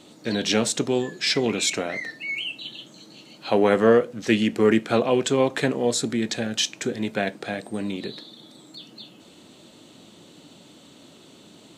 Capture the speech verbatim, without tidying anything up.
an adjustable shoulder strap. However, the BirdiePal Outdoor can also be attached to any backpack when needed.